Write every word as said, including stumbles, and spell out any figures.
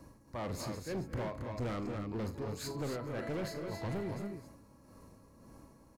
persistent, però durant les dues darreres dècades la cosa no.